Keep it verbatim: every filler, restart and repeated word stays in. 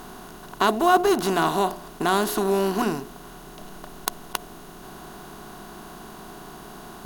Aboa bi gyina hɔ nanso wonhu no.